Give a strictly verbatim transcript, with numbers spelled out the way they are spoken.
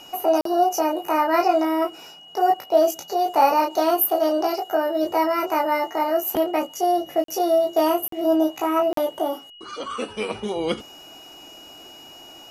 नहीं चलता, वरना टूथपेस्ट की तरह गैस सिलेंडर को भी दबा दबा कर उसे बची खुची गैस भी निकाल लेते।